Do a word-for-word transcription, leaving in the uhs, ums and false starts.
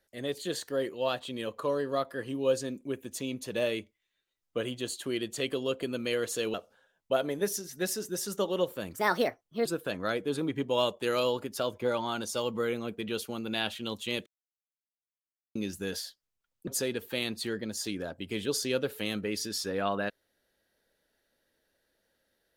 And it's just great watching, you know, Corey Rucker, he wasn't with the team today, but he just tweeted, take a look in the mirror, say, well, but I mean, this is, this is, this is the little things. Now here, here's the thing, right? There's gonna be people out there, oh, look at South Carolina celebrating like they just won the national championship. Is this, I'd say to fans who are going to see that, because you'll see other fan bases say all that.